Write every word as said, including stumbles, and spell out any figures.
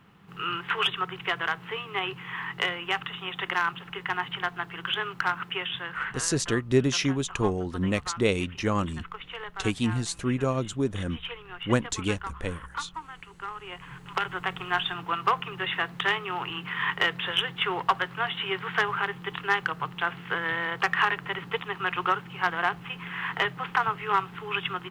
służyć modlitwie adoracyjnej. Ja wcześniej jeszcze grałam przez kilkanaście lat na pielgrzymkach pieszych. The sister did as she was told, and next day Johnny, taking his three dogs with him, went to get the pairs. W bardzo takim naszym głębokim doświadczeniu i e, przeżyciu obecności Jezusa Eucharystycznego podczas e, tak charakterystycznych medjugorskich adoracji e, postanowiłam służyć modlitwie